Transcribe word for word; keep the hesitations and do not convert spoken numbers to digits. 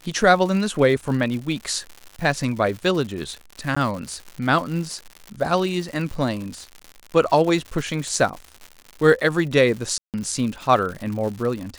He traveled in this way for many weeks, passing by villages, towns, mountains, valleys, and plains, but always pushing south, where every day the sun seemed hotter and more brilliant.